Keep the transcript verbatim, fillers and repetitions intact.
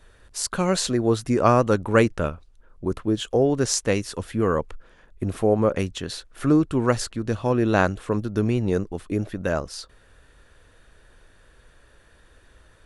Scarcely was the ardor greater with which all the states of Europe in former ages flew to rescue the Holy Land from the dominion of infidels.